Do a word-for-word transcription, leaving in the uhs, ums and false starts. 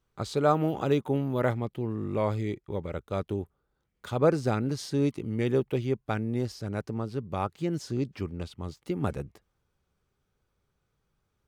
اسلام علیکم ورحمۃ اللہ وبرکاتہ خبر زاننہٕ سۭتۍ میلیو تۄہہِ پننہِ صنعتہِ منٛز باقین سۭتۍ جُڑنس منٛز تہِ مدد۔